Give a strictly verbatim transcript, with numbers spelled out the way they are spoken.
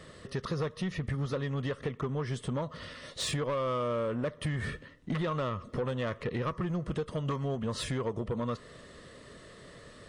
C'était très actif et puis vous allez nous dire quelques mots justement sur euh, l'actu. Il y en a pour le N I A C. Et rappelez-nous peut-être en deux mots, bien sûr, groupement national.